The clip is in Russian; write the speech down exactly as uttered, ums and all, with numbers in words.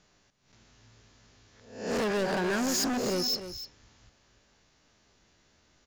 тв каналы смотреть